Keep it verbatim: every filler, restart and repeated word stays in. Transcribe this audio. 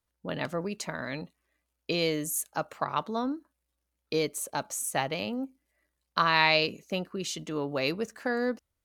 whenever we turn is a problem. It's upsetting. I think we should do away with curbs.